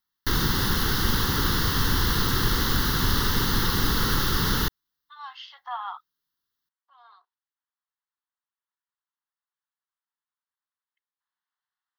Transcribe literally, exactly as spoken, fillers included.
啊，是的，嗯。